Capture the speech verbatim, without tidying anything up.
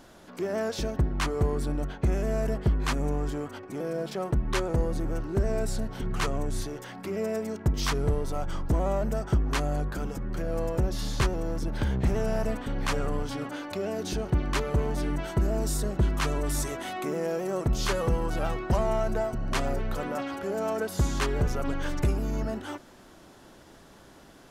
Get your girls in the head and heels you. Get your girls, even listen close. It give you chills. I wonder what color pill this is. And head and heels you. Get your girls, even listen close. It give you chills. I wonder what color pill this is. I've been scheming.